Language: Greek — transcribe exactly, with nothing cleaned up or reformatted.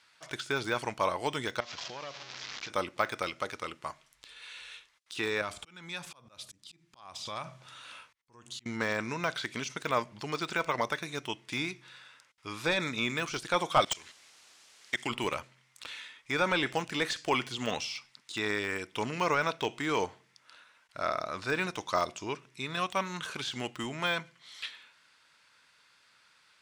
εξαιτίας διάφορων παραγόντων για κάθε χώρα κτλ. κτλ, κτλ. Και αυτό είναι μια φανταστική πάσα προκειμένου να ξεκινήσουμε και να δούμε δύο-τρία πραγματάκια για το τι δεν είναι ουσιαστικά το culture, η κουλτούρα. Είδαμε λοιπόν τη λέξη πολιτισμός και το νούμερο ένα το οποίο α, δεν είναι το culture είναι όταν χρησιμοποιούμε